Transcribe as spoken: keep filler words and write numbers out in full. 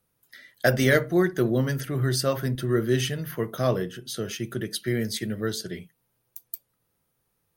At the airport, the woman threw herself into revision for college so she could experience university.